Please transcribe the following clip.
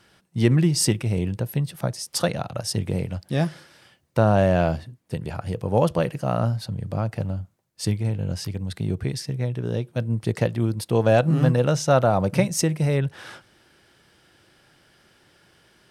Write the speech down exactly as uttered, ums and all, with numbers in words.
hjemlig silkehale. Der findes jo faktisk tre arter af silkehaler. Ja. Der er den, vi har her på vores breddegrader, som vi bare kalder silkehale, eller sikkert måske europæisk silkehale, det ved jeg ikke, hvad den bliver kaldt ude i den store verden, mm. men ellers så er der amerikansk silkehale.